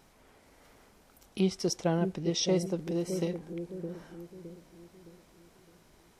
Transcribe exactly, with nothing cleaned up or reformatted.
Ista strana pedeset šest do pedeset sedam.